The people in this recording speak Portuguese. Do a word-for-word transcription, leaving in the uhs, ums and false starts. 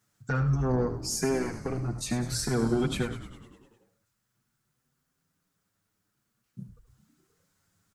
tentando ser produtivo, ser útil.